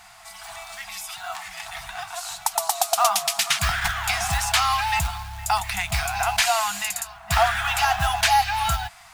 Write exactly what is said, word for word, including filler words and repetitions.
Oh, is this all, nigga? Okay, good, I'm gone, nigga. Oh, you ain't got no backwood.